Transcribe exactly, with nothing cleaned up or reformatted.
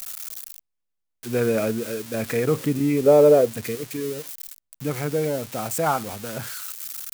ده ده, ده, ده كايروكي دي، لا لا لا، ده كايروكي ده ده في حته بتاع ساعه لوحدها.